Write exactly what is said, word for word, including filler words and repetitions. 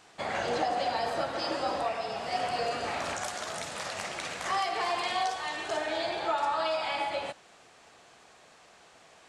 Interesting, right? So please vote for me. Thank you. Hi, panel. I'm Corinne from O A S six.